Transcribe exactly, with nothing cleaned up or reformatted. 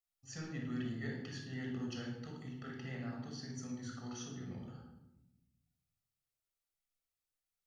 Lezione di due righe che spiega il progetto e il perché è nato senza un discorso di un'ora.